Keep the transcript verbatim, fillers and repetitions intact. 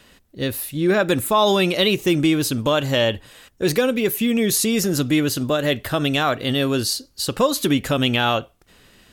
If you have been following anything Beavis and Butthead, there's going to be a few new seasons of Beavis and Butthead coming out, and it was supposed to be coming out